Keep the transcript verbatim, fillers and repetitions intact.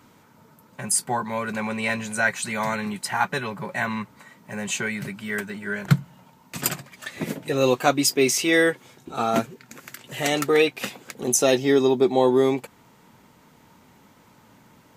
and sport mode, and then when the engine's actually on and you tap it, it'll go M and then show you the gear that you're in. Get a little cubby space here, uh, handbrake, inside here a little bit more room.